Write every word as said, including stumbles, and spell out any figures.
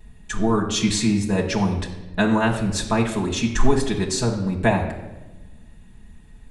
Towards she seized that joint, and laughing spitefully, she twisted it suddenly back.